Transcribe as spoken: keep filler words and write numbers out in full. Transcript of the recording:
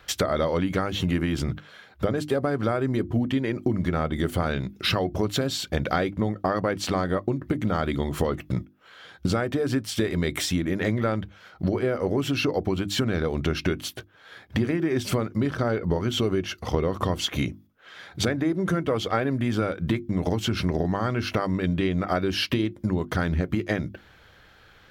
Staaler Oligarchen gewesen. Dann ist er bei Wladimir Putin in Ungnade gefallen. Schauprozess, Enteignung, Arbeitslager und Begnadigung folgten. Seither sitzt er im Exil in England, wo er russische Oppositionelle unterstützt. Die Rede ist von Michail Borisowitsch Chodorkowski. Sein Leben könnte aus einem dieser dicken russischen Romane stammen, in denen alles steht, nur kein Happy End.